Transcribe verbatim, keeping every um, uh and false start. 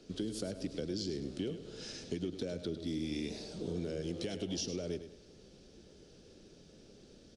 Infatti, per esempio, è dotato di un impianto di solare